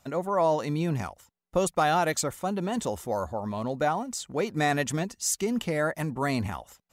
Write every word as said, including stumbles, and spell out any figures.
and overall immune health. Postbiotics are fundamental for hormonal balance, weight management, skin care, and brain health.